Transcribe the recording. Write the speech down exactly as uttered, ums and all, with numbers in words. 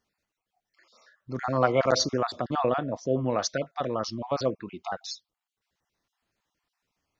Durant la Guerra Civil espanyola no fou molestat per les noves autoritats.